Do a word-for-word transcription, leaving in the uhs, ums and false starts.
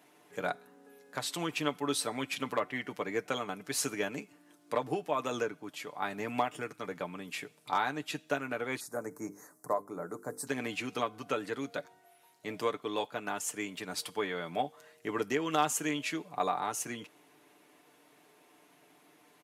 కష్టం వచ్చినప్పుడు, శ్రమ వచ్చినప్పుడు అటు ఇటు పరిగెత్తాలని అనిపిస్తుంది, కానీ ప్రభు పాదాల దగ్గర కూర్చో. ఆయన ఏం మాట్లాడుతున్నాడో గమనించు. ఆయన చిత్తాన్ని నెరవేర్చడానికి ప్రాకులాడు. ఖచ్చితంగా నీ జీవితంలో అద్భుతాలు జరుగుతాయి. ఇంతవరకు లోకాన్ని ఆశ్రయించి నష్టపోయావేమో, ఇప్పుడు దేవుని ఆశ్రయించు. అలా ఆశ్రయించు.